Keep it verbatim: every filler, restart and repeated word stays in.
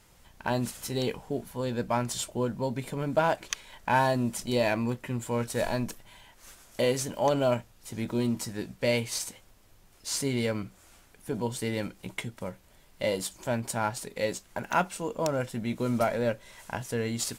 And today, hopefully, the banter squad will be coming back. And yeah, I'm looking forward to it. And it is an honour to be going to the best stadium, football stadium in Cooper. It is fantastic. It's an absolute honour to be going back there after I used to